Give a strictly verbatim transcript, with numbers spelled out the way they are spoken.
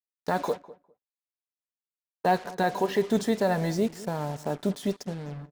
T'as accro- t'as- t'as accroché tout de suite à la musique, ça, ça a tout de suite. euh,